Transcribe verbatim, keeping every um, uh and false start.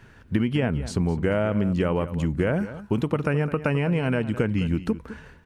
Demikian, semoga menjawab juga untuk pertanyaan-pertanyaan yang Anda ajukan di YouTube.